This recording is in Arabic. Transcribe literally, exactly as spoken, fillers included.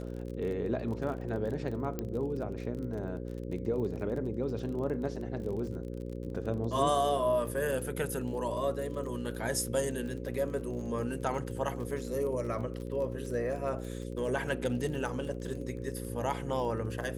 إيه لا المجتمع، احنا ما بقيناش يا جماعه بنتجوز علشان آه، نتجوز، احنا بقينا بنتجوز عشان نوري الناس ان احنا اتجوزنا. انت فاهم اه قصدي؟ اه اه ف- فكرة المراآة دايما، وانك عايز تبين ان انت جامد، وان انت عملت فرح مفيش زيه، ولا عملت خطوبة مفيش زيها، ولا احنا الجامدين اللي عملنا الترند جديد في فرحنا، ولا مش عارف